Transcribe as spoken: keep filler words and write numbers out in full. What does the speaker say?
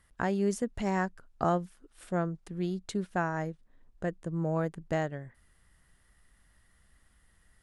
I use a pack of from three to five, but the more the better.